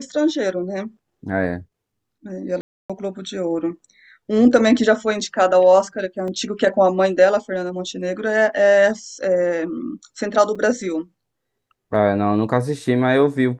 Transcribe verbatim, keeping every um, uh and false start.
estrangeiro, né? É. É, e ela ganhou o Globo de Ouro. Um também que já foi indicado ao Oscar, que é antigo, que é com a mãe dela, a Fernanda Montenegro, é, é- é Central do Brasil. Ah, não, nunca assisti, mas eu vi o